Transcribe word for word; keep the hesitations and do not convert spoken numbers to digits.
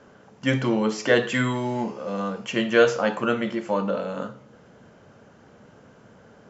due to schedule uh changes I couldn't make it for the